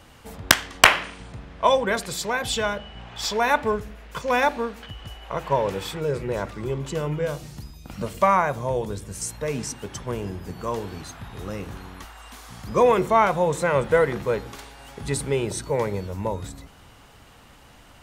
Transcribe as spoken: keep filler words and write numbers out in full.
Oh, that's the slap shot. Slapper, clapper. I call it a snapper, you know what I'm talking about? The five hole is the space between the goalie's legs. Going five hole sounds dirty, but it just means scoring in the most.